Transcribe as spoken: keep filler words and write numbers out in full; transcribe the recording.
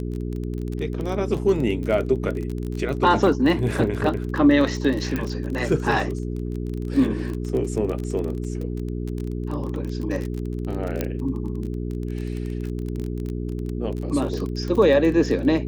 で必ず本人がどっかでちらっとあそうですね仮名を出演してますよねはいそうそうなんそうなんですよあ本当ですねはい、うん、なんかまあすごいあれですよね